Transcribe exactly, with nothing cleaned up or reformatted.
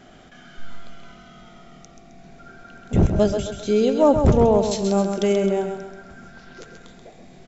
Возьми вопросы на время.